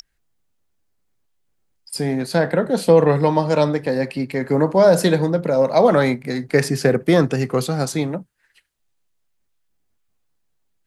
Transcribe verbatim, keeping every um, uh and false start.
Sí, o sea, creo que zorro es lo más grande que hay aquí, que, que uno pueda decir es un depredador. Ah, bueno, y que, que si serpientes y cosas así, ¿no?